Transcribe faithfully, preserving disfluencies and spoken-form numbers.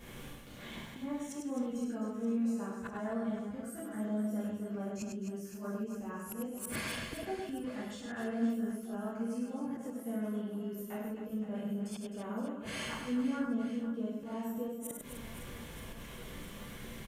Next, you will need to go through your stockpile and pick some items that you would like to use for these baskets. Pick a few extra items as well, because you won't necessarily use everything that you take out when you are making gift baskets.